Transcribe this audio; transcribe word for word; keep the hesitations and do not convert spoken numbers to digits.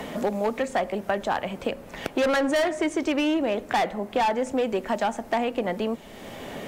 वो मोटरसाइकिल पर जा रहे थे। ये मंजर सीसीटीवी में कैद हो गया, जिसमें देखा जा सकता है कि नदीम